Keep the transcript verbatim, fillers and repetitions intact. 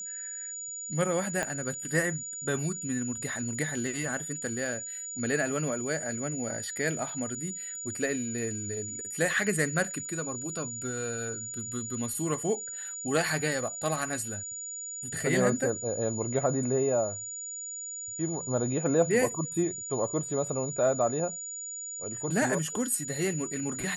مره واحده انا بترعب بموت من المرجحه المرجحه اللي هي عارف انت اللي هي مليانه الوان والوان الوان واشكال احمر دي. وتلاقي ال... ال... ال- تلاقي حاجه زي المركب كده مربوطه ب... ب... ب... بماسوره فوق، ورايحه جايه بقى طالعه نازله. ثانية متخيلها بس، هي انت؟ هي المرجحة دي اللي هي في مراجيح اللي هي بتبقى ليه؟ كرسي، بتبقى كرسي مثلا وانت قاعد عليها، الكرسي اللي لا هو. مش كرسي، ده هي المر... المرجحه